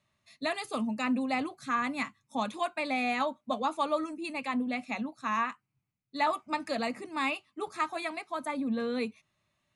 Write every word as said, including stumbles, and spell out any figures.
แล้วในส่วนของการดูแลลูกค้าเนี่ยขอโทษไปแล้วบอกว่า follow รุ่นพี่ในการดูแลแขนลูกค้าแล้วมันเกิดอะไรขึ้นไหมลูกค้าเขายังไม่พอใจอยู่เลย